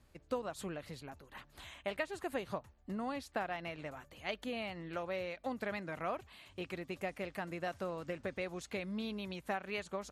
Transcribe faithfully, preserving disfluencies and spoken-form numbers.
toda su legislatura. El caso es que Feijóo no estará en el debate. Hay quien lo ve un tremendo error y critica que el candidato del P P busque minimizar riesgos